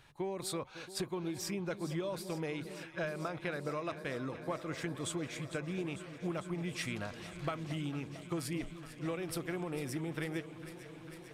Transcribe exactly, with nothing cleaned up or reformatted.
Corso, secondo il sindaco di Ostomey, eh, mancherebbero all'appello quattrocento suoi cittadini, una quindicina bambini. Così Lorenzo Cremonesi, mentre invece